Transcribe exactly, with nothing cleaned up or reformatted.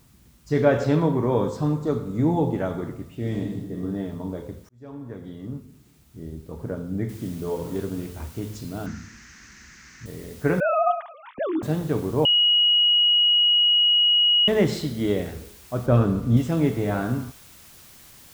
제가 제목으로 성적 유혹이라고 이렇게 표현했기 때문에 뭔가 이렇게 부정적인 또 그런 느낌도 여러분들이 받겠지만, 그런 우선적으로 현의 시기에 어떤 이성에 대한